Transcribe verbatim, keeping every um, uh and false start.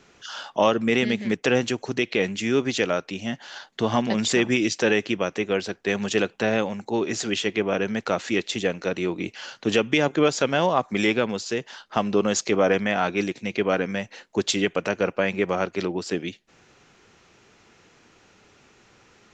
और मेरे में एक हम्म। मित्र हैं जो खुद एक एनजीओ भी चलाती हैं, तो हम उनसे अच्छा। भी इस तरह की बातें कर सकते हैं। मुझे लगता है उनको इस विषय के बारे में काफी अच्छी जानकारी होगी। तो जब भी आपके पास समय हो आप मिलिएगा मुझसे, हम दोनों इसके बारे में आगे लिखने के बारे में कुछ चीजें पता कर पाएंगे बाहर के लोगों से भी।